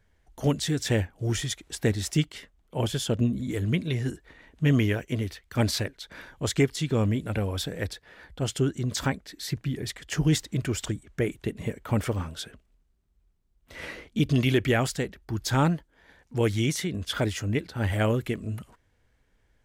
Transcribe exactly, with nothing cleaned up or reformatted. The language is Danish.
grund til at tage russisk statistik, også sådan i almindelighed, med mere end et gran salt. Og skeptikere mener da også, at der stod en trængt sibirisk turistindustri bag den her konference. I den lille bjergstat Bhutan, hvor yetien traditionelt har hærget gennem